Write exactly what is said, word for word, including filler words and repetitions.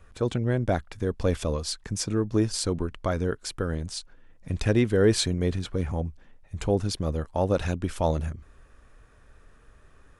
Children ran back to their playfellows, considerably sobered by their experience, and Teddy very soon made his way home and told his mother all that had befallen him.